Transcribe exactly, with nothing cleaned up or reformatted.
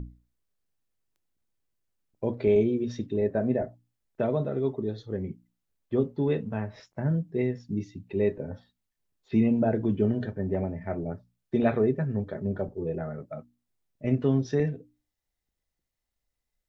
Ok, bicicleta. Mira, te voy a contar algo curioso sobre mí. Yo tuve bastantes bicicletas. Sin embargo, yo nunca aprendí a manejarlas. Sin las rueditas nunca, nunca pude, la verdad. Entonces,